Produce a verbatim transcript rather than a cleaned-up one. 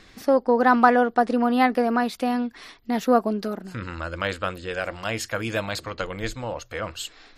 co gran valor patrimonial que ademais ten na súa contorna. Mm, ademais, van lle dar máis cabida, máis protagonismo aos peóns.